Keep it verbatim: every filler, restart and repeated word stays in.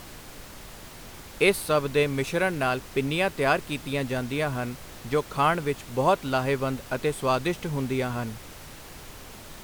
ਇਸ ਸਭ ਦੇ ਮਿਸ਼ਰਣ ਨਾਲ ਪਿੰਨੀਆਂ ਤਿਆਰ ਕੀਤੀਆਂ ਜਾਂਦੀਆਂ ਹਨ ਜੋ ਖਾਣ ਵਿੱਚ ਬਹੁਤ ਲਾਹੇਵੰਦ ਅਤੇ ਸਵਾਦਿਸ਼ਟ ਹੁੰਦੀਆਂ ਹਨ।